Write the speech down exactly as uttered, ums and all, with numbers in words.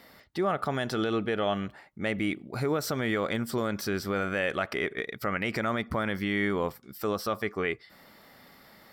Do you want to comment a little bit on maybe who are some of your influences, whether they're like from an economic point of view or philosophically?